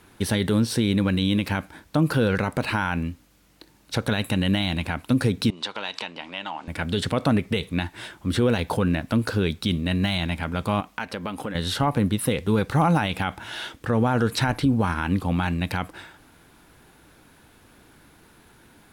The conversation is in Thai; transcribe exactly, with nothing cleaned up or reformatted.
Yes I don't see ในวันนี้นะครับต้องเคยรับประทานช็อกโกแลตกันแน่ๆนะครับต้องเคยกินช็อกโกแลตกันอย่างแน่นอนนะครับโดยเฉพาะตอนเด็กๆนะผมเชื่อว่าหลายคนเนี่ยต้องเคยกินแน่ๆนะครับแล้วก็อาจจะบางคนอาจจะชอบเป็นพิเศษด้วยเพราะอะไรครับเพราะว่ารสชาติที่หวานของมันนะครับ